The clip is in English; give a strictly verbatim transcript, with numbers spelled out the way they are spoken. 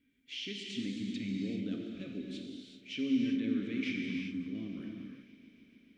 Schists may contain rolled-out pebbles, showing their derivation from a conglomerate.